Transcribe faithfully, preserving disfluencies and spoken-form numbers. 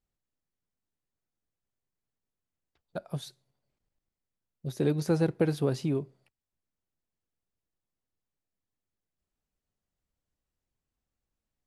¿A us- a usted le gusta ser persuasivo?